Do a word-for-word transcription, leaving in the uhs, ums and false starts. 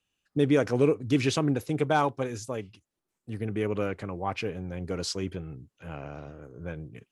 maybe like a little, gives you something to think about, but it's like, you're going to be able to kind of watch it and then go to sleep and uh, then